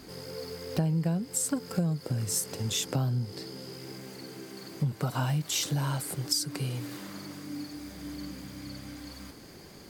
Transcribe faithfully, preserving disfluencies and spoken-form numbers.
Dein ganzer Körper ist entspannt und bereit, schlafen zu gehen.